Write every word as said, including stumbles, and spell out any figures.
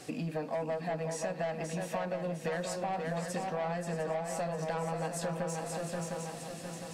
Even, although having said that, if you find a little bare spot once it dries and it all settles down on that surface,